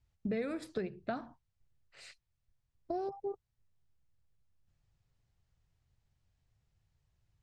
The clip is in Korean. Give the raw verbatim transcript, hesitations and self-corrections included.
매울 수도 있다? 어,